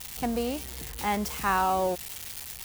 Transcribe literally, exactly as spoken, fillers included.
can be and how